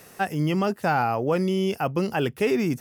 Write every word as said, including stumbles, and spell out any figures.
in yi maka wani abin alkhairi